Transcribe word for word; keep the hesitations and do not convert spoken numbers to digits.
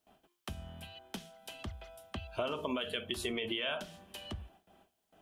Halo pembaca P C Media,